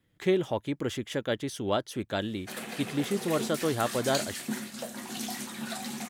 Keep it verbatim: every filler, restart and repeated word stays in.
मुखेल हॉकी प्रशिक्षकाची सुवात स्विकारली, कितलींशींच वर्सां तो ह्या पदार आशिल्लो.